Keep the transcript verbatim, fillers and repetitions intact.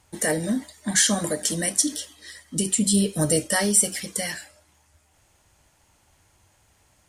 Fondamentalement, en chambre climatique, d'étudier en détail ces critères.